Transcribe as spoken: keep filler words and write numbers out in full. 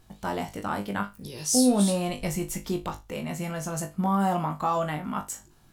tai lehtitaikina Jeesus. uuniin ja sitten se kipattiin ja siinä oli sellaiset maailman kauneimmat